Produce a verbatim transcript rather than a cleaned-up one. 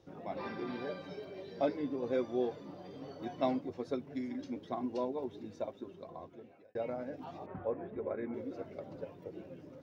पानी गई है और ये जो है वो जितना उनकी फसल की नुकसान हुआ होगा उसके हिसाब से उसका आकलन किया जा रहा है और उसके बारे में भी सरकार विचार कर रही है।